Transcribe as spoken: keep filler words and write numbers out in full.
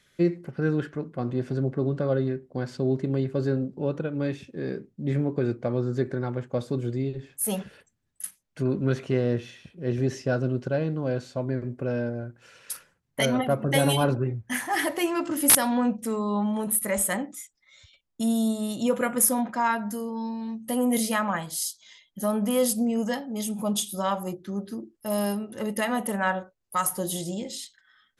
E para fazer duas perguntas, pronto, ia fazer uma pergunta, agora ia com essa última ia fazendo outra, mas eh, diz-me uma coisa, tu estavas a dizer que treinavas quase todos os dias, Sim. tu, mas que és, és viciada no treino ou é só mesmo para, Tenho para, uma, para apanhar um tenho, arzinho? tenho uma profissão muito, muito estressante e, e eu própria sou um bocado, tenho energia a mais. Então, desde miúda, mesmo quando estudava e tudo, uh, habituei-me a treinar quase todos os dias.